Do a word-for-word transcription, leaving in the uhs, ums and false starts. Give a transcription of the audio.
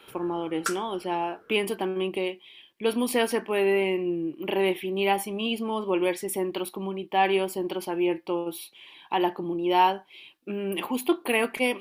transformadores, ¿no? O sea, pienso también que los museos se pueden redefinir a sí mismos, volverse centros comunitarios, centros abiertos a la comunidad. Justo creo que